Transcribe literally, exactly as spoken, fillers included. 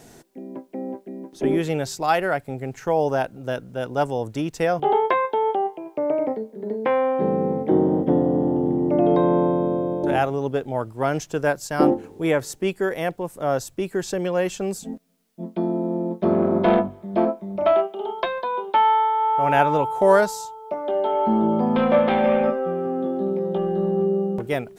So using a slider, I can control that, that, that level of detail. To add a little bit more grunge to that sound, we have speaker, amplif uh, speaker simulations. I want to add a little chorus. Again,